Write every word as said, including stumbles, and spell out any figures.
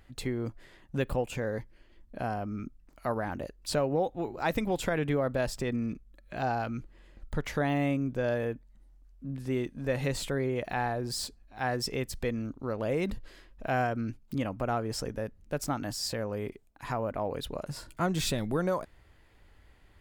to the culture um, around it. So we'll, we'll, I think we'll try to do our best in um, portraying the the the history as as it's been relayed. Um, you know, but obviously that that's not necessarily how it always was. I'm just saying we're no